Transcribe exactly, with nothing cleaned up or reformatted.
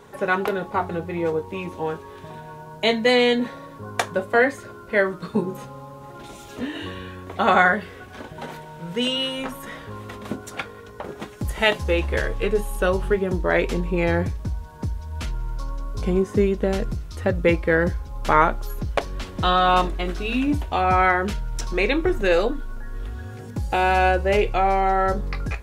said I'm gonna pop in a video with these on. And then the first pair of boots are these Ted Baker. It is so freaking bright in here. Can you see that? Ted Baker box. Um, and these are made in Brazil. Uh, they are